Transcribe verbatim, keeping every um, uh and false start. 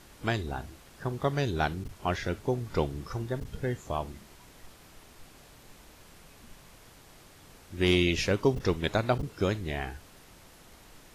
Máy lạnh, không có máy lạnh, họ sợ côn trùng không dám thuê phòng. Vì sợ côn trùng người ta đóng cửa nhà.